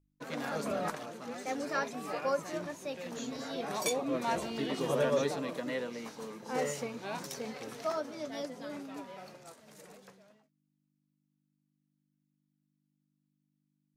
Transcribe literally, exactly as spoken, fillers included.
Der muss auch die Goldsäcke hier nach oben machen. Die liggen voor nooit zo'n kaneren liggen. Ah, sim. Sim.